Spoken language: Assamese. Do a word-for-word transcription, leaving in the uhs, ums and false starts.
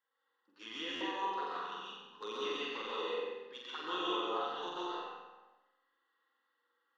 গিৰিয়েকৰ কথা শুনি ঘৈণীয়েকে কলে, পিঠালৈ যোৱা ভাল হ'ব দাদা।